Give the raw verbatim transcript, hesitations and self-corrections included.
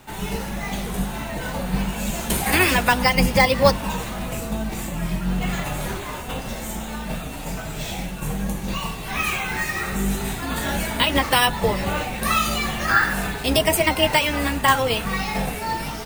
Hmm, nabangga na si Jollibot. Ay, natapon. Hindi kasi nakita yung ng tao eh.